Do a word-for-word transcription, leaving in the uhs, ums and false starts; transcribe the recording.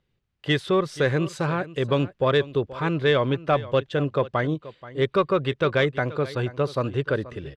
କିଶୋର ସେହେନ୍‌ଶାହ ଏବଂ ପରେ ତୁଫାନରେ ଅମିତାଭ ବଚ୍ଚନଙ୍କ ପାଇଁ ଏକକ ଗୀତ ଗାଇ ତାଙ୍କ ସହିତ ସନ୍ଧି କରିଥିଲେ।